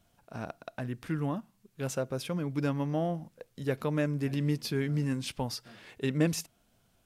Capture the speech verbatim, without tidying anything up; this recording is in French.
à aller plus loin grâce à la passion, mais au bout d'un moment, il y a quand même des limites humaines, je pense. Et même si